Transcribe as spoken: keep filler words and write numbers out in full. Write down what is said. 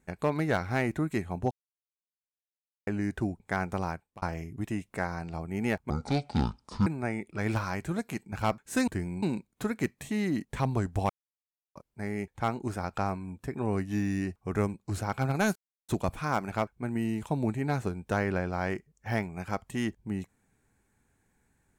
แต่ก็ไม่อยากให้ธุรกิจของพวกหรือถูกการตลาดไปวิธีการเหล่านี้เนี่ยมันก็เกิดขึ้นในหลายๆธุรกิจนะครับซึ่งถึงธุรกิจที่ทำบ่อยๆในทั้งอุตสาหกรรมเทคโนโลยีรวมอุตสาหกรรมทางด้านสุขภาพนะครับมันมีข้อมูลที่น่าสนใจหลายๆแห่งนะครับที่มี